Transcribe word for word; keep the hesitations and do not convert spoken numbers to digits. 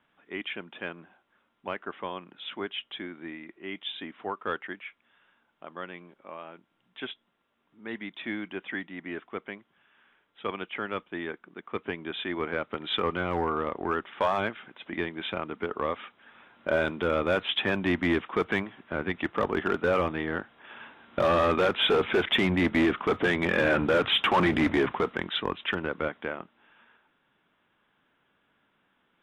H M ten microphone switched to the H C four cartridge. I'm running uh, just maybe two to three D B of clipping. So I'm going to turn up the uh, the clipping to see what happens. So now we're uh, we're at five. It's beginning to sound a bit rough, and uh, that's ten D B of clipping. I think you probably heard that on the air. Uh, that's uh, fifteen D B of clipping, and that's twenty D B of clipping. So let's turn that back down.